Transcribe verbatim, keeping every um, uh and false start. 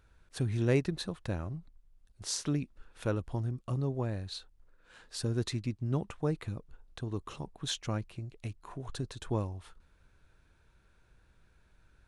So he laid himself down, and sleep fell upon him unawares, so that he did not wake up till the clock was striking a quarter to twelve.